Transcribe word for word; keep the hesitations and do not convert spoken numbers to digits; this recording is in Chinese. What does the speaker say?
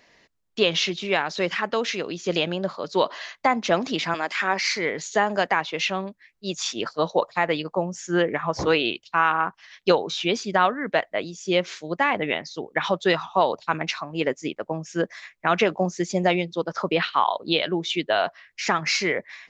电视剧啊，所以它都是有一些联名的合作。但整体上呢，它是三个大学生一起合伙开的一个公司，然后所以它有学习到日本的一些福袋的元素，然后最后他们成立了自己的公司，然后这个公司现在运作的特别好，也陆续的上市。